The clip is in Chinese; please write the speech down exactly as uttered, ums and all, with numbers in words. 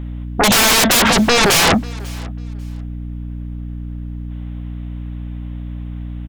你觉得大瀑布呢？